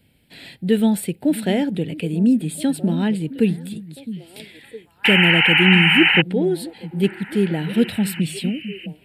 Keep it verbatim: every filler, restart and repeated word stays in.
devant ses confrères de l'Académie des sciences morales et politiques. Canal Académie vous propose d'écouter la retransmission